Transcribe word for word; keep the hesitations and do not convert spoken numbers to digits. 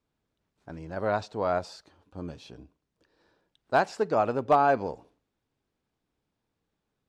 And he never has to ask permission. That's the God of the Bible.